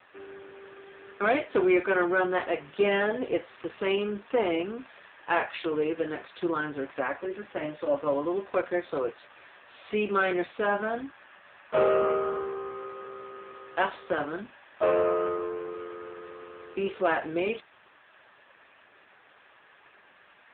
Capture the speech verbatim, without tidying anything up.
Alright, so we are going to run that again. It's the same thing. Actually, the next two lines are exactly the same, so I'll go a little quicker. So it's C minor seven, F seven, B flat major,